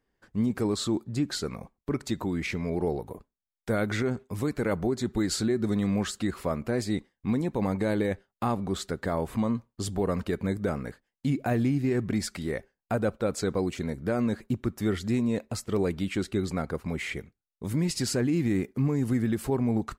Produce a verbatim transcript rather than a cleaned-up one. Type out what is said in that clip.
Николасу Диксону, практикующему урологу. Также в этой работе по исследованию мужских фантазий мне помогали Августа Кауфман, сбор анкетных данных, и Оливия Брискье, адаптация полученных данных и подтверждение астрологических знаков мужчин. Вместе с Оливией мы вывели формулу к